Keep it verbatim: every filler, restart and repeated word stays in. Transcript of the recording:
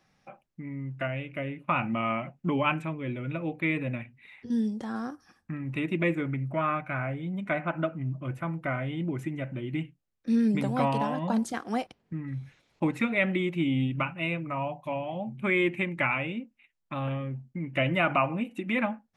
Ừm, cái cái khoản mà đồ ăn cho người lớn là ok rồi này. Ừ, đó. Ừm, thế thì bây giờ mình qua cái những cái hoạt động ở trong cái buổi sinh nhật đấy đi. Ừ, Mình đúng rồi, cái đó là có quan trọng ấy. ừm, hồi trước em đi thì bạn em nó có thuê thêm cái ờ, cái nhà bóng ấy, chị biết không?